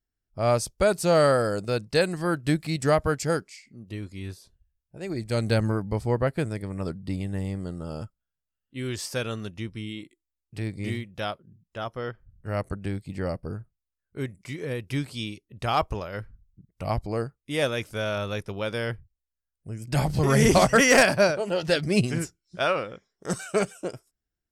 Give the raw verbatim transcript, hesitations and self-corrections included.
Uh, Spencer, the Denver Dookie Dropper Church. Dookies. I think we've done Denver before, but I couldn't think of another D name. And uh, you said on the Doopy Dookie do, dop, Dopper Dropper Dookie Dropper. Uh, do, uh, Dookie Doppler. Doppler. Yeah, like the like the weather. Like the Doppler radar. Yeah. I don't know what that means. I don't know.